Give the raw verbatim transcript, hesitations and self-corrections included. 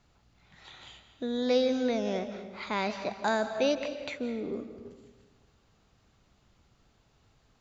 Lily has a big toe.